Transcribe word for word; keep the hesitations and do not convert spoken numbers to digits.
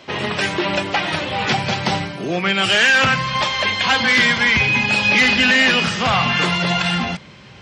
ومن غيرك حبيبي يجلي الخاطر